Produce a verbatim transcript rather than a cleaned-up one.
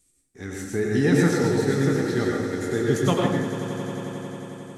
Este, y esa es su opción de sección, este, distópica.